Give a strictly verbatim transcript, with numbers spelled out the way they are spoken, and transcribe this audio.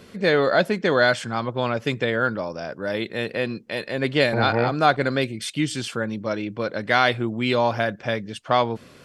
They were, I think they were astronomical, and I think they earned all that, right? And and and, and again, mm-hmm. I, I'm not going to make excuses for anybody, but a guy who we all had pegged is probably